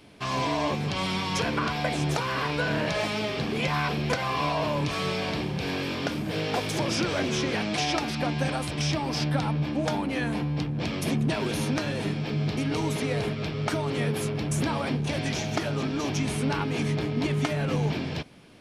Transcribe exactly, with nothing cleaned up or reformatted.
Czy mam być twardy jak brud? Otworzyłem się jak książka, teraz książka płonie. Dźwignęły sny, iluzje, koniec. Znałem kiedyś wielu ludzi, znam ich niewielu.